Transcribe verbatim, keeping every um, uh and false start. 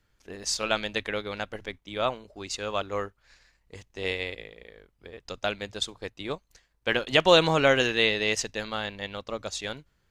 eh, solamente creo que una perspectiva, un juicio de valor este, eh, totalmente subjetivo. Pero ya podemos hablar de, de- de ese tema en, en otra ocasión.